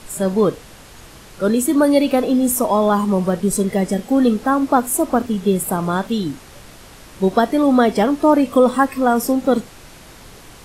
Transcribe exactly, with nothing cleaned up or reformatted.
tersebut. Kondisi mengerikan ini seolah membuat Dusun Kajar Kuning tampak seperti desa mati. Bupati Lumajang Thoriqul Haq langsung ter